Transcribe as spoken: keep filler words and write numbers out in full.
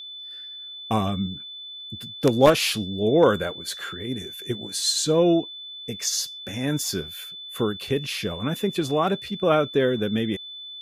Um, th- the lush lore that was creative, it was so expansive for a kid's show. And I think there's a lot of people out there that maybe